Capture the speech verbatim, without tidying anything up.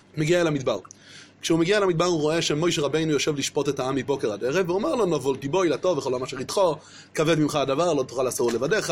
מגיע אל המדבר. כשהוא מגיע למדבר הוא רואה שמוישה רבינו יושב לשפוט את העם מבוקר עד ערב, ואומר לו, נבול תיבוי לטוב וכל מה שריתחו, כבד ממך הדבר, לא תוכל לעשור לבדיך,